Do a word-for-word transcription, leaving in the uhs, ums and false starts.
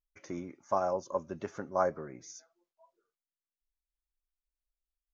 files of the different libraries.